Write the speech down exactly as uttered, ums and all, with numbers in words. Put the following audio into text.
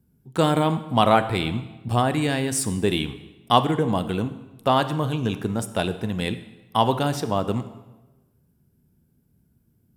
തുകാറാം മറാഠെയും ഭാര്യയായ സുന്ദരിയും അവരുടെ മകളും താജ്മഹൽ നിൽക്കുന്ന സ്ഥലത്തിന് മേൽ അവകാശവാദം